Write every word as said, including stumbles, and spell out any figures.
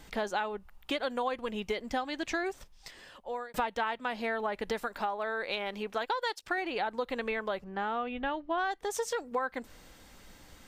because I would get annoyed when he didn't tell me the truth. Or if I dyed my hair like a different color and he'd be like, oh, that's pretty, I'd look in the mirror and be like, no, you know what? This isn't working.